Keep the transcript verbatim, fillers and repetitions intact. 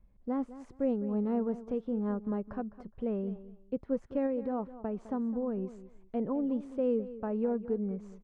Last spring, when I was taking out my cub to play, it was carried off by some boys and only saved by your goodness.